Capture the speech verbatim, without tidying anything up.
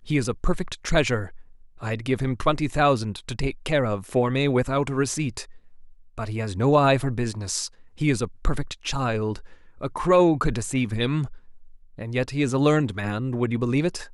He is a perfect treasure. I'd give him twenty thousand to take care of for me without a receipt. But he has no eye for business. He is a perfect child. A crow could deceive him. And yet he is a learned man, would you believe it?